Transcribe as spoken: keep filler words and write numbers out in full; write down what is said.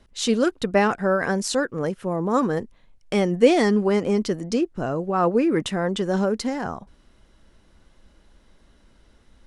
She looked about her uncertainly for a moment and then went into the depot while we returned to the hotel.